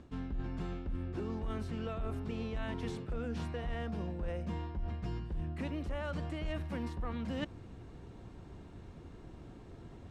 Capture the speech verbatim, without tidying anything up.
The ones who loved me, I just pushed them away. Couldn't tell the difference from the